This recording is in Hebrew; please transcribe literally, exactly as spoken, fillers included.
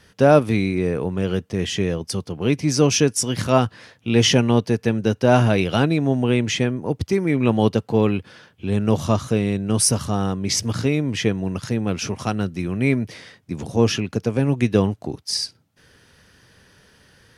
והיא אומרת שארצות הברית היא זו שצריכה לשנות את עמדתה. האיראנים אומרים שהם אופטימיים למרות הכל לנוכח נוסח המסמכים שמונחים על שולחן הדיונים. דיווחו של כתבנו גדעון קוץ.